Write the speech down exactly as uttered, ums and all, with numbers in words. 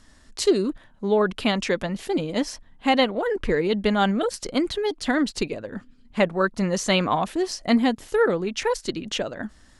Two, Lord Cantrip and Phineas had at one period been on most intimate terms together, had worked in the same office, and had thoroughly trusted each other.